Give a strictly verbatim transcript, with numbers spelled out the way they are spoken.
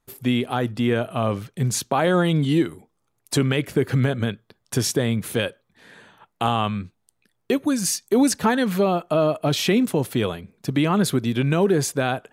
the idea of inspiring you to make the commitment to staying fit. Um, it was it was kind of a, a, a shameful feeling, to be honest with you, to notice that